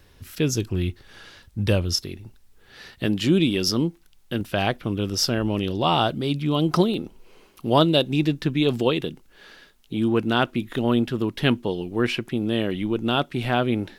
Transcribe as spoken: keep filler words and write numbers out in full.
physically devastating. And Judaism, in fact, under the ceremonial law, it made you unclean, one that needed to be avoided. You would not be going to the temple, worshiping there. You would not be having